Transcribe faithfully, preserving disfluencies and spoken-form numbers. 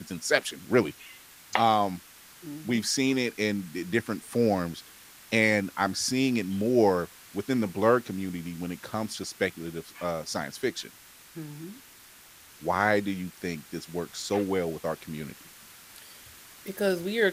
its inception, really. Um, mm-hmm. We've seen it in different forms, and I'm seeing it more within the Blerd community when it comes to speculative uh, science fiction. Mm-hmm. Why do you think this works so well with our community? Because we are